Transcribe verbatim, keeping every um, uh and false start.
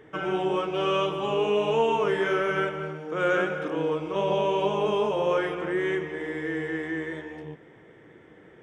bunăvoie pentru noi primit.